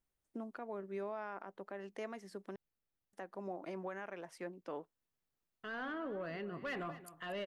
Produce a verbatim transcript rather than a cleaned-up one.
nunca volvió a, a tocar el tema y se supone que está como en buena relación y todo. Ah, bueno, bueno, a ver,